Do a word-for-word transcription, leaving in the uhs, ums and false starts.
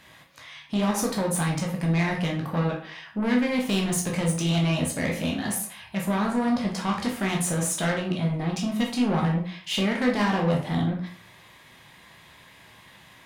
He also told Scientific American, quote, "We're very famous because D N A is very famous. If Rosalind had talked to Francis starting in nineteen fifty-one, shared her data with him,